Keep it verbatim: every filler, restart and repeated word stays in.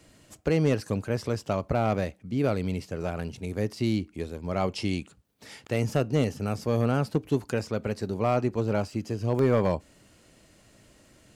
V premiérskom kresle stal práve bývalý minister zahraničných vecí Jozef Moravčík. Ten sa dnes na svojho nástupcu v kresle predsedu vlády pozerá síce zhovievavo,